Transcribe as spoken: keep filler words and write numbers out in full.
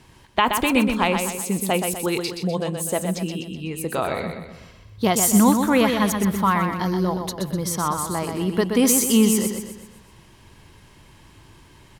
That's been in place since they split more than seventy years ago. Yes, North Korea has been firing a lot of missiles lately, but this is